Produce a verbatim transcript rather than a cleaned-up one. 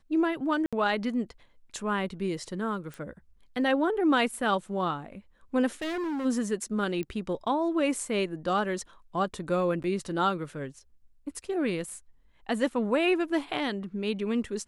You might wonder why I didn't try to be a stenographer. And I wonder myself why. When a family loses its money, people always say the daughters ought to go and be stenographers. It's curious, as if a wave of the hand made you into a